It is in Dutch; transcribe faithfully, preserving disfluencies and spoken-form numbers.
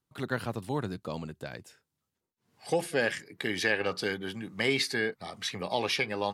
makkelijker gaat het worden de komende tijd? Grofweg kun je zeggen dat de, dus de meeste, nou, misschien wel alle Schengenlanden